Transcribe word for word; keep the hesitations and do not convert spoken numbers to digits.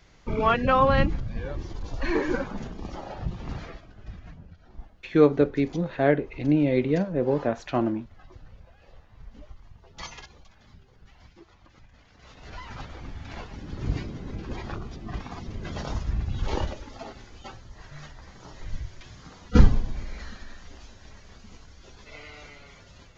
One, Nolan? Yeah. Few of the people had any idea about astronomy.